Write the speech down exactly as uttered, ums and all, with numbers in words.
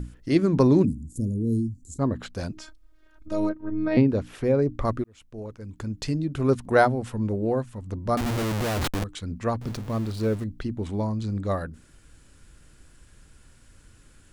Even ballooning fell away to some extent, though it remained a fairly popular sport and continued to lift gravel from the wharf of the Bunbury Gasworks and drop it upon deserving people's lawns and gardens.